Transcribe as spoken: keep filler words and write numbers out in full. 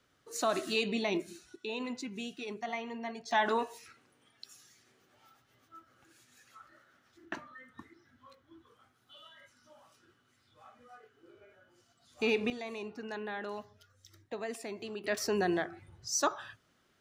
Sorry AB line, ఏ నుంచి బికి ఎంత line ఉందని ఇచ్చాడు, ఏబి లైన్ ఎంత ఉందన్నాడు, ట్వెల్వ్ సెంటీమీటర్స్ ఉందన్నాడు. సో